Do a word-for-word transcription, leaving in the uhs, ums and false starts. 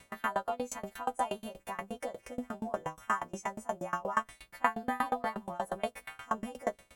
นะคะแล้วก็ดิฉันเข้าใจเหตุการณ์ที่เกิดขึ้นทั้งหมดแล้วค่ะดิฉันสัญญาว่าครั้งหน้าโรงแรมของเราจะไม่ทำให้เกิด